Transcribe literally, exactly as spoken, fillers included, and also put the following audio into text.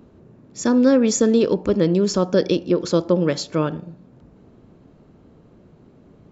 Sumner recently opened A New Salted Egg Yolk Sotong Restaurant